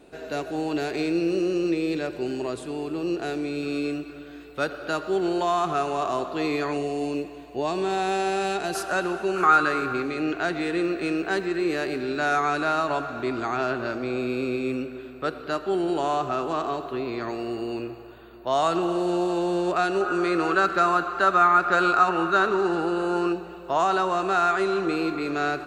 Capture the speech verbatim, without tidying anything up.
تتقون إني لكم رسول أمين فاتقوا الله وأطيعون وما أسألكم عليه من أجر إن أجري إلا على رب العالمين فاتقوا الله وأطيعون قالوا أنؤمن لك واتبعك الأرذلون قال وما علمي بما